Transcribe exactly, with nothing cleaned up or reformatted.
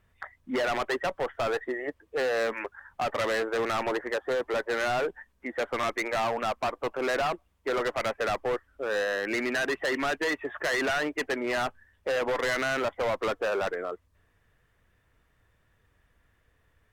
I ara mateix pues, s'ha decidit eh, a través d'una modificació del Pla General si la zona tinga una part hotelera que el que farà serà pues, eh, eliminar aquesta imatge i aquest skyline que tenia eh, Borriana en la seva platja de l'Arenal.